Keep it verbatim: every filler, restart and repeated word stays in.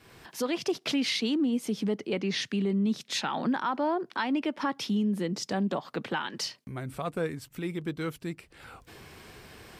So richtig klischeemäßig wird er die Spiele nicht schauen, aber einige Partien sind dann doch geplant. Mein Vater ist pflegebedürftig.